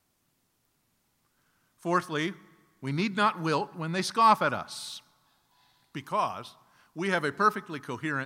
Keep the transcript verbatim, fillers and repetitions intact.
Fourthly, we need not wilt when they scoff at us, because we have a perfectly coherent